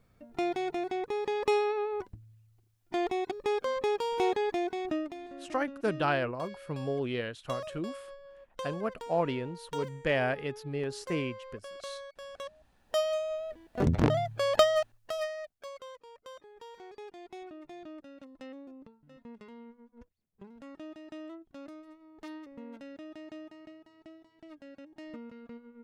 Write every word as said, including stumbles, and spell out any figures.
Strike the dialogue from Molière's Tartuffe, and what audience would bear its mere stage business?